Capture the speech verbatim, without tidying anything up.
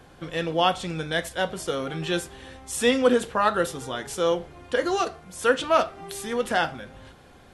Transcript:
in watching the next episode and just seeing what his progress was like. So take a look, search him up, see what's happening.